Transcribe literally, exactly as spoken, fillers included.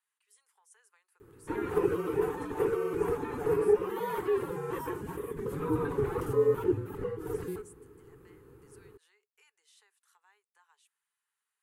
Cuisine française va une fois de plus. Des O N G et des chefs travaillent d'arrache-pied.